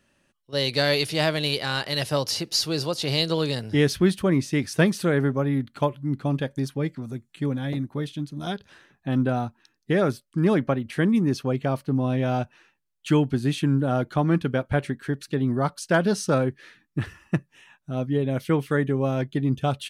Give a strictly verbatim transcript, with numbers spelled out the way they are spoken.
There you go. If you have any uh, N F L tips, Swizz, what's your handle again? Yeah, Swizz twenty-six. Thanks to everybody who got in contact this week with the Q and A and questions and that. And, uh, yeah, I was nearly buddy trending this week after my uh, dual position uh, comment about Patrick Cripps getting ruck status. So, uh, yeah, no, feel free to uh, get in touch